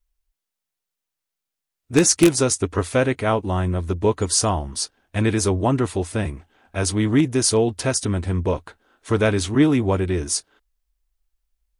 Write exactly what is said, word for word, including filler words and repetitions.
This gives us the prophetic outline of the book of Psalms, and it is a wonderful thing, as we read this Old Testament hymn book, for that is really what it is.